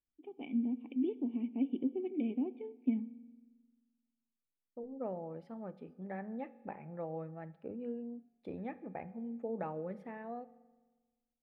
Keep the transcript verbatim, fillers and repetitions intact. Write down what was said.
Các bạn đã phải biết và phải phải hiểu cái vấn đề đó chứ nhỉ? Đúng rồi, xong rồi chị cũng đã nhắc bạn rồi mà kiểu như chị nhắc mà bạn không vô đầu hay sao á.